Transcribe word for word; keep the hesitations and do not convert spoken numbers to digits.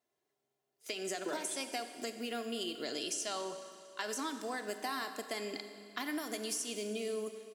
things out of right. plastic that like we don't need really. So I was on board with that, but then I don't know, then you see the new